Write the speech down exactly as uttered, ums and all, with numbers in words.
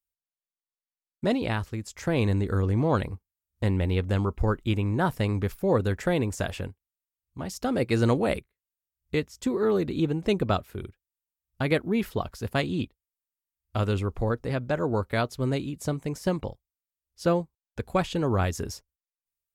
Many athletes train in the early morning, and many of them report eating nothing before their training session. My stomach isn't awake. It's too early to even think about food. I get reflux if I eat. Others report they have better workouts when they eat something simple. So the question arises,